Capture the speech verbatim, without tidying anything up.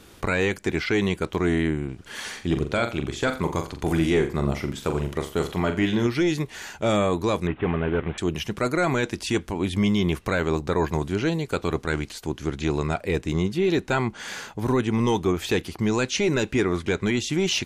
проекты, решения, которые либо так, либо сяк, но как-то повлияют на нашу без того непростую автомобильную жизнь. Главная тема, наверное, сегодняшней программы – это те изменения в правилах дорожного движения, которые правительство утвердило на этой неделе. Там вроде много всяких мелочей, на первый взгляд, но есть вещи,